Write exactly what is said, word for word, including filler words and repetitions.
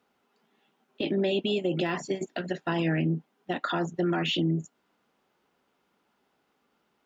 It may be the gases of the firing that caused the Martians'